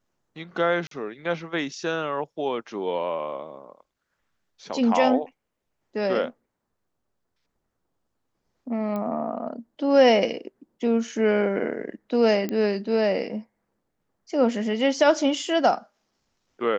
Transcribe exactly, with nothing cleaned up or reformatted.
应该是应该是魏仙儿或者小竞争，桃。对，对，嗯，对，就是对对对，这个是谁？这是萧琴师的。对，